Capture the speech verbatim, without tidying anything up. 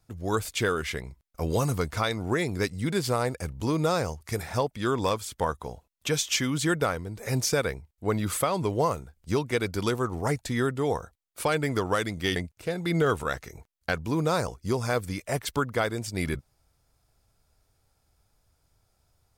worth cherishing. A one-of-a-kind ring that you design at Blue Nile can help your love sparkle. Just choose your diamond and setting. When you've found the one, you'll get it delivered right to your door. Finding the right engagement can be nerve-wracking. At Blue Nile, you'll have the expert guidance needed.